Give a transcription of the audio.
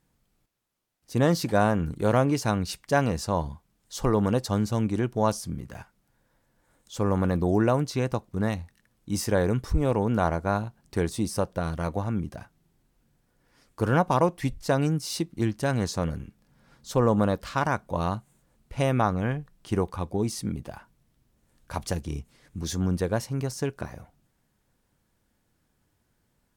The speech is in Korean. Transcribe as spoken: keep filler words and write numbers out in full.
지난 시간 열왕기상 십 장에서 솔로몬의 전성기를 보았습니다. 솔로몬의 놀라운 지혜 덕분에 이스라엘은 풍요로운 나라가 될 수 있었다라고 합니다. 그러나 바로 뒷장인 십일 장에서는 솔로몬의 타락과 패망을 기록하고 있습니다. 갑자기 무슨 문제가 생겼을까요?